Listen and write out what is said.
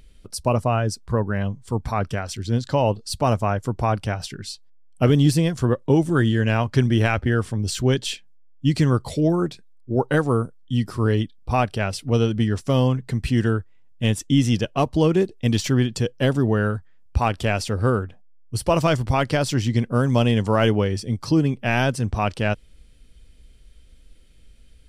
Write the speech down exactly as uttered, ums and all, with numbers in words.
Spotify's program for podcasters, and it's called Spotify for Podcasters. I've been using it for over a year now. Couldn't be happier from the switch. You can record wherever you create podcasts, whether it be your phone, computer, and it's easy to upload it and distribute it to everywhere podcasts are heard. With Spotify for Podcasters, you can earn money in a variety of ways, including ads and podcasts.